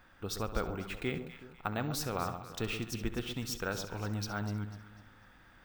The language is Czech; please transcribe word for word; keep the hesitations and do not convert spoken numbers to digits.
do slepé uličky a nemusela řešit zbytečný stres ohledně shánění